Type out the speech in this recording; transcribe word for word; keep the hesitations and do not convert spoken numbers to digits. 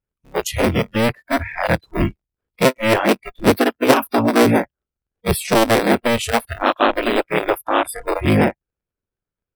مجھے یہ دیکھ کر حیرت ہوئی کہ اے آئی کتنی ترقی یافتہ ہو گئی ہے. اس شعبے میں پیش رفت ناقابل یقین رفتار سے ہو رہی ہے.